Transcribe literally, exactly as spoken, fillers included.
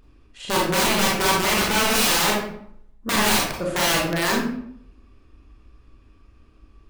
Should we have gone right outside, right before I ran?